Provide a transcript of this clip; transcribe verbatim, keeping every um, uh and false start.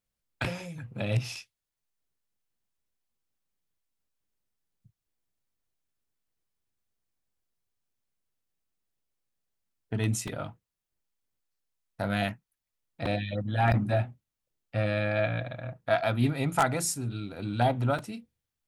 ماشي. فرنسي اه. تمام. آه، اللاعب ده آه، آه، ينفع جس اللاعب دلوقتي؟